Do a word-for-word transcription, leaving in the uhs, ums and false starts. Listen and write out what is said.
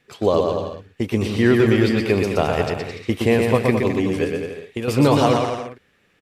club. He can hear the music inside. He can't fucking believe it. He doesn't know how